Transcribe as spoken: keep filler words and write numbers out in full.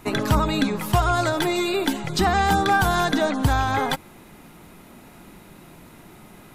They call me, you follow me.